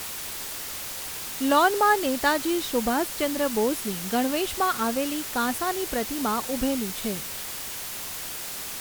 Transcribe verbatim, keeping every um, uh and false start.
લૉનમાં નેતાજી સુભાષચંદ્ર બોઝની ગણવેશમાં આવેલી કાંસાની પ્રતિમા ઊભેલી છે.